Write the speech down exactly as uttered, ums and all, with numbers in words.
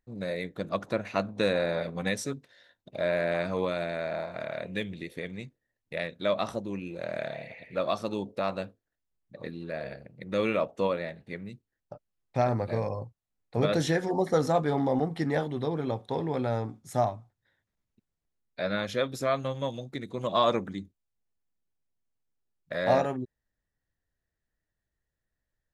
يمكن اكتر حد مناسب آه، هو نملي، فاهمني؟ يعني لو اخدوا ال- لو اخدوا بتاع ده ال- الدوري الابطال، يعني فاهمني؟ فاهمك اه آه، آه. طب انت بس شايفهم مثلا صعب هم ممكن ياخدوا دوري الابطال ولا صعب؟ انا شايف بصراحه ان هم ممكن يكونوا اقرب ليه. آه، اقرب